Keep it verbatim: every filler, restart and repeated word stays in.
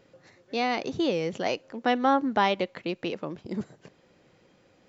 ya he is like my mum buy the keripik from him